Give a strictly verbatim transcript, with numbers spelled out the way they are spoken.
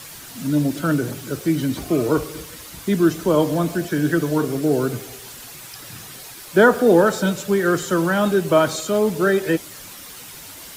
And then we'll turn to Ephesians four. Hebrews twelve, one through two, hear the word of the Lord. Therefore, since we are surrounded by so great a